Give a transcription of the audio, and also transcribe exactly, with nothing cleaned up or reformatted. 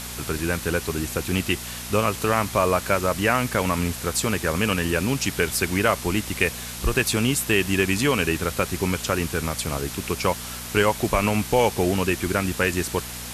Il presidente eletto degli Stati Uniti Donald Trump alla Casa Bianca, un'amministrazione che almeno negli annunci perseguirà politiche protezioniste e di revisione dei trattati commerciali internazionali. Tutto ciò preoccupa non poco uno dei più grandi paesi esportatori